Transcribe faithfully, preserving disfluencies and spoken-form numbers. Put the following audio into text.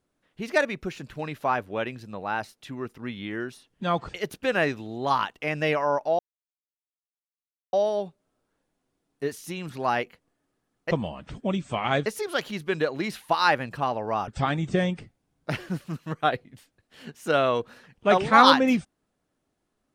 He's got to be pushing twenty-five weddings in the last two or three years. No, it's been a lot, and they are all, all. It seems like. Come on, twenty-five. It seems like he's been to at least five in Colorado. A tiny tank, right? So, like how lot. many